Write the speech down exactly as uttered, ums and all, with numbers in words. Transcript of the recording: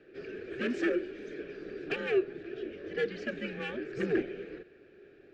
Vincent? Oh, did I do something wrong?